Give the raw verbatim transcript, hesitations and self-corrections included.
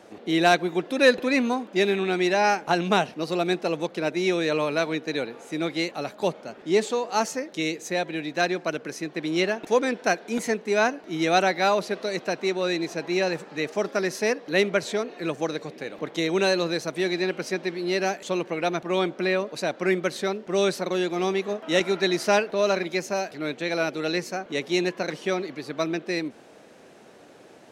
Y la acuicultura y el turismo tienen una mirada al mar, no solamente a los bosques nativos y a los lagos interiores, sino que a las costas. Y eso hace que sea prioritario para el presidente Piñera fomentar, incentivar y llevar a cabo, ¿cierto?, este tipo de iniciativa de, de fortalecer la inversión en los bordes costeros. Porque uno de los desafíos que tiene el presidente Piñera son los programas pro empleo, o sea, pro inversión, pro desarrollo económico, y hay que utilizar toda la riqueza que nos entrega la naturaleza, y aquí en esta región y principalmente en